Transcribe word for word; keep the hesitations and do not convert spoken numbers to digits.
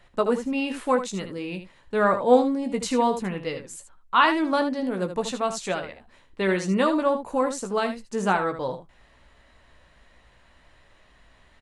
But with me, fortunately, there are only the two alternatives, either London or the bush of Australia. There is no middle course of life desirable.